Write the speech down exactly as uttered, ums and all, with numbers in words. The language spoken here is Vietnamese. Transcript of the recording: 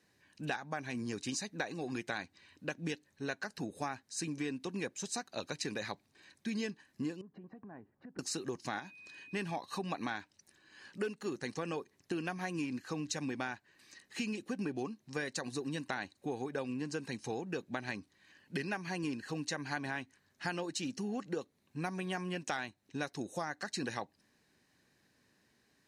đã ban hành nhiều chính sách đãi ngộ người tài, đặc biệt là các thủ khoa, sinh viên tốt nghiệp xuất sắc ở các trường đại học. Tuy nhiên, những chính sách này chưa thực sự đột phá, nên họ không mặn mà. Đơn cử thành phố Hà Nội từ năm hai nghìn không trăm mười ba, khi nghị quyết mười bốn về trọng dụng nhân tài của Hội đồng Nhân dân thành phố được ban hành, đến năm hai nghìn không trăm hai mươi hai, Hà Nội chỉ thu hút được năm mươi lăm nhân tài là thủ khoa các trường đại học.